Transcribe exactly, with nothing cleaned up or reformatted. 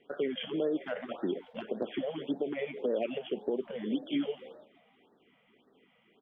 Atención médica rápida. La capacidad del equipo médico de darle soporte de líquido